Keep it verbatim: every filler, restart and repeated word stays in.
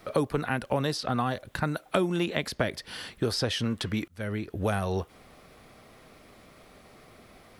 open and honest, and I can only expect your session to be very well.